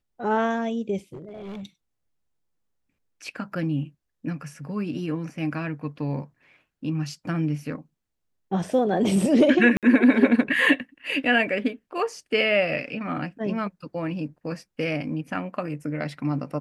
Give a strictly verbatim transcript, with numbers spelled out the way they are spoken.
ああ、いいですね。近くになんかすごいいい温泉があることを今知ったんですよ。あ、そうなんですね。いやなんか引っ越して今、はい。今のところに引っ越してに、さんかげつぐらいしかまだ経